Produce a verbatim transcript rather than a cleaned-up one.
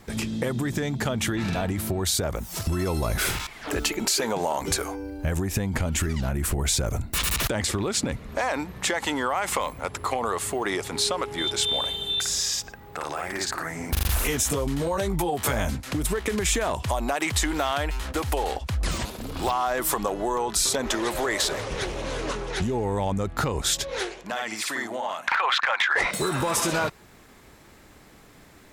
Everything Country ninety-four seven. Real life that you can sing along to. Everything Country ninety-four seven. Thanks for listening and checking your iPhone at the corner of fortieth and Summit View this morning. Psst, the light is green. It's the Morning Bullpen with Rick and Michelle on ninety-two point nine The Bull. Live from the world's center of racing. You're on the coast. ninety-three point one Coast Country. We're busting out